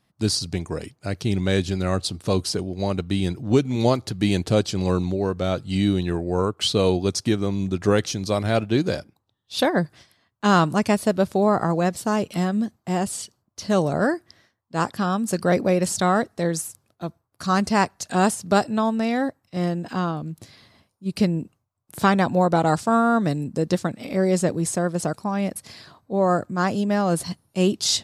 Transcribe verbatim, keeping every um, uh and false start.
this has been great. I can't imagine there aren't some folks that would want to be in, wouldn't want to be in touch and learn more about you and your work. So let's give them the directions on how to do that. Sure. Um, like I said before, our website, m s tiller dot com, is a great way to start. There's a contact us button on there, and um, you can find out more about our firm and the different areas that we service our clients. Or my email is h